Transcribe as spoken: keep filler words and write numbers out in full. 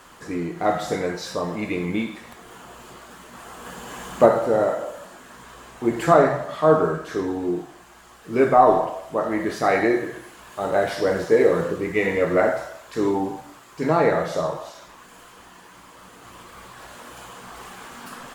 the abstinence from eating meat. But uh, we try harder to live out what we decided on Ash Wednesday or at the beginning of Lent, to deny ourselves.